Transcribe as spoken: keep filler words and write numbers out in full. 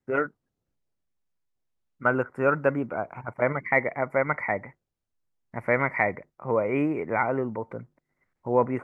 اختيار. ما الاختيار ده بيبقى، هفهمك حاجة هفهمك حاجة هفهمك حاجة هو ايه العقل الباطن؟ هو